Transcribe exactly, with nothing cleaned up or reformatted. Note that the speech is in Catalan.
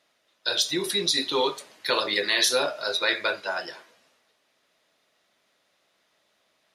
Es diu fins i tot que la vienesa es va inventar allà.